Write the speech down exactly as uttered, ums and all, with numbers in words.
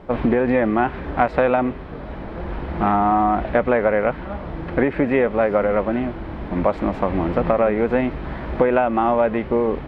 बेल्जियममा आसाइलम apply गरेर refugee apply गरेर पनि बस्न सक्नुहुन्छ। तर यो चाहिँ पहिला माओवादीको